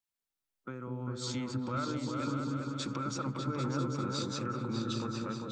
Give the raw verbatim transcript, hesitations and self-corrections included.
Pero si se puede, si puede gastar un poco de dinero, pues sí lo recomiendo Spotify.